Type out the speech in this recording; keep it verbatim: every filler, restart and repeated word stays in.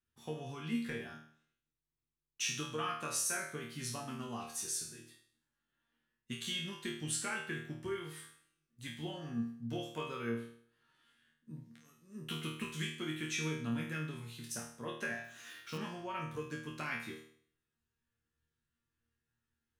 фахового лікаря чи до брата з церкви, який з вами на лавці сидить. Який, ну, типу, скальпель купив, диплом Бог подарив. Тут, тут, тут відповідь очевидна, ми йдемо до фахівця. Проте, що ми говоримо про депутатів,